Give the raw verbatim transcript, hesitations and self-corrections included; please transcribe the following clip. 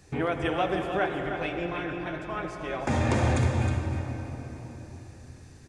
You're at the eleventh fret. You can play E minor pentatonic scale.